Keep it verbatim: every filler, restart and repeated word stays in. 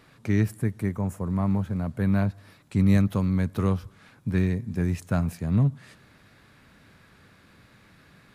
que este que conformamos en apenas quinientos metros de, de distancia, ¿no?